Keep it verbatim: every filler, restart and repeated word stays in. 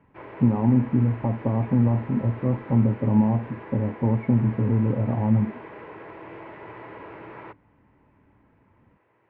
Enorm viele Passagen lassen etwas von der Dramatik der Erforschung dieser Höhle erahnen.